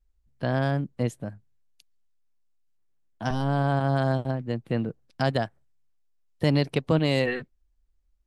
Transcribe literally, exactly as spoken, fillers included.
Tan esta. Ah, ya entiendo. Ah, ya. Tener que poner